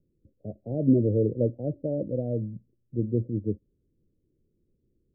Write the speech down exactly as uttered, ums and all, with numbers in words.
I, I've never heard of it. Like, I thought that I that this was just